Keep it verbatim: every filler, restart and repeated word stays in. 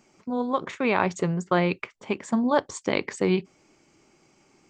More luxury items like take some lipstick so you